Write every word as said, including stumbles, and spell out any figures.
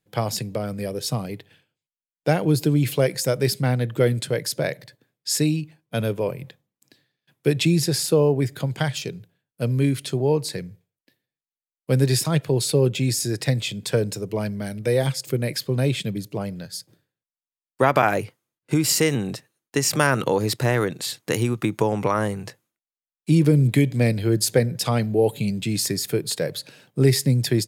passing by on the other side. That was the reflex that this man had grown to expect: see and avoid. But Jesus saw with compassion and moved towards him. When the disciples saw Jesus' attention turned to the blind man, they asked for an explanation of his blindness. "Rabbi, who sinned, this man or his parents, that he would be born blind?" Even good men who had spent time walking in Jesus' footsteps, listening to his